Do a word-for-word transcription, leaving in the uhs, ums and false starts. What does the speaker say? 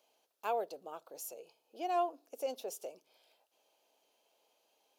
Our democracy. You know, it's interesting.